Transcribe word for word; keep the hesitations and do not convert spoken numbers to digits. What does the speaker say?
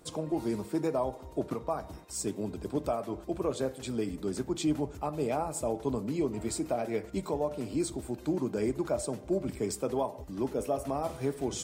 com o governo federal, o PROPAG. Segundo o deputado, o projeto de lei do Executivo ameaça a autonomia universitária e coloca em risco o futuro da educação pública estadual. Lucas Lasmar reforçou